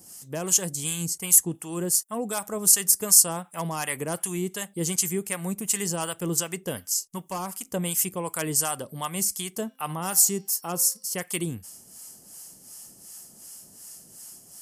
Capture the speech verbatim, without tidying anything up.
belos jardins, tem esculturas, é um lugar para você descansar, é uma área gratuita e a gente viu que é muito utilizada pelos habitantes. No parque também fica localizada uma mesquita, a Masjid as-Shakirin.